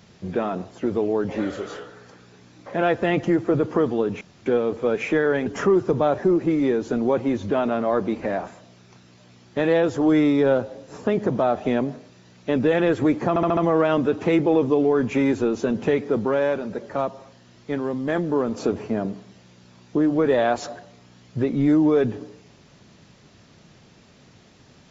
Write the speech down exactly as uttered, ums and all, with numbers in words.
done through the Lord Jesus. And I thank you for the privilege of uh, sharing the truth about who he is and what he's done on our behalf. And as we uh, think about him, and then as we come around the table of the Lord Jesus and take the bread and the cup in remembrance of him, we would ask that you would